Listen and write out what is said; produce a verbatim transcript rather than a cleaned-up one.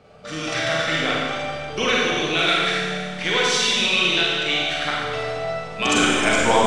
空白がどれほど長く険しいものになっていくか。